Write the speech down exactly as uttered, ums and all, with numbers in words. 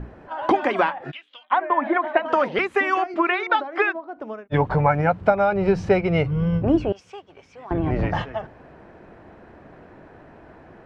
今回は安藤裕樹さんと平成をプレイバック。よく間に合ったな、にじゅっせいきに。にじゅういっせいきですよ、間に合った。